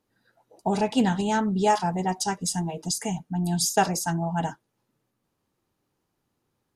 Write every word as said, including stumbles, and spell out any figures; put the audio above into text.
Horrekin agian bihar aberatsak izan gaitezke, baina zer izango gara?